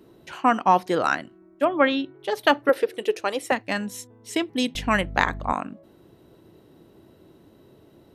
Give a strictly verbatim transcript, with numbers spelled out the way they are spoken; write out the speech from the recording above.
turn off the line. Don't worry, just after fifteen to twenty seconds, simply turn it back on.